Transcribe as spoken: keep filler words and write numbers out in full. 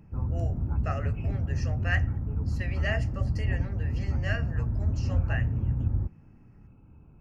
Au par le comte de Champagne, ce village portait le nom de Villeneuve-le-Comte-Champagne.